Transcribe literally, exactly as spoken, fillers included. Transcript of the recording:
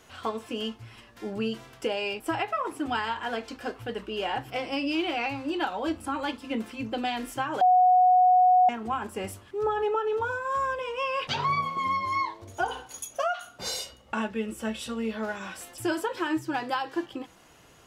healthy weekday. So every once in a while I like to cook for the B F, and, and you know, you know, it's not like you can feed the man salad. Man wants is money, money, money. Oh, oh. I've been sexually harassed. So sometimes when I'm not cooking,